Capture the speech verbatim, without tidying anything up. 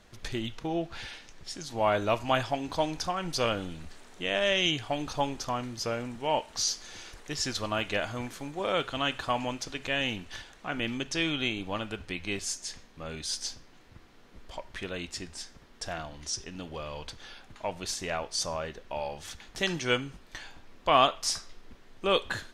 people. This is why I love my Hong Kong time zone. Yay, Hong Kong time zone rocks. This is when I get home from work and I come onto the game. I'm in Maduli, one of the biggest, most populated towns in the world. Obviously outside of Tindrum. But, look,